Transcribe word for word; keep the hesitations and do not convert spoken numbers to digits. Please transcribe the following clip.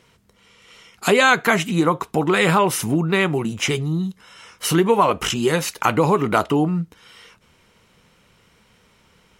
A já každý rok podléhal svůdnému líčení, sliboval příjezd a dohodl datum,